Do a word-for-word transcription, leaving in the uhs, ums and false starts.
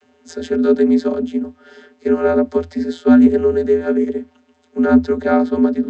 sacerdote misogino che non ha rapporti sessuali e non ne deve avere. Un altro caso, ma di